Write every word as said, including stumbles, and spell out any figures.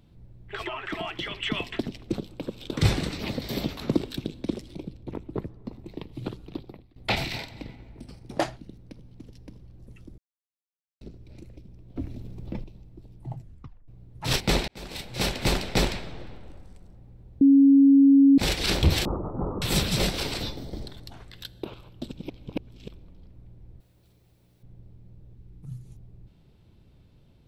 Come on, come on, chop chop.